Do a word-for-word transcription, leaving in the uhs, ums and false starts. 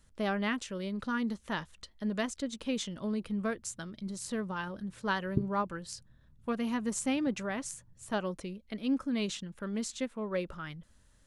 They are naturally inclined to theft, and the best education only converts them into servile and flattering robbers, for they have the same address, subtlety, and inclination for mischief or rapine.